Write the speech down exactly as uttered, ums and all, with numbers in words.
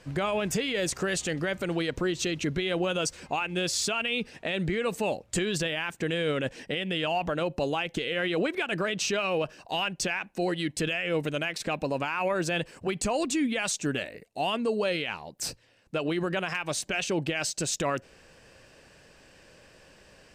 going to you is Christian Griffin. We appreciate you being with us on this sunny and beautiful Tuesday afternoon in the Auburn Opelika area. We've got a great show on tap for you today over the next couple of hours, and we told you yesterday on the way out that we were going to have a special guest to start